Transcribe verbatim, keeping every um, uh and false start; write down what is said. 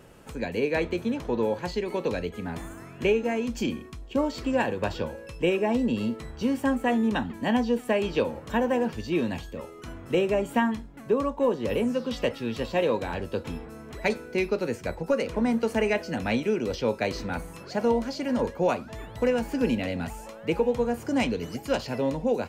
ですが例外的に歩道を走ることができます。例外いち、標識がある場所。例外に、じゅうさんさい未満ななじゅっさい以上体が不自由な人。例外さん、道路工事や連続した駐車車両があるとき。はい、ということですが、ここでコメントされがちなマイルールを紹介します。車道を走るのが怖い。これはすぐに慣れます。凸凹が少ないので実は車道の方が